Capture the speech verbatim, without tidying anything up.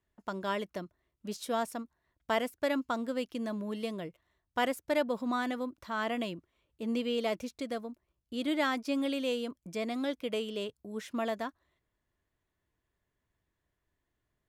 പങ്കാളിത്തം, വിശ്വാസം, പരസ്പരം പങ്കുവയ്ക്കുന്ന മൂല്യങ്ങൾ, പരസ്പര ബഹുമാനവും ധാരണയും എന്നിവയിലധിഷ്ഠിതവും ഇരു രാജ്യങ്ങളിലെയും ജനങ്ങൾക്കിടയിലെ ഊഷ്മളത